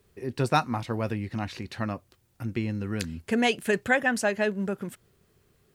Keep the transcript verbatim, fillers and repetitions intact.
It, does that matter whether you can actually turn up and be in the room? Can make, for programmes like Open Book and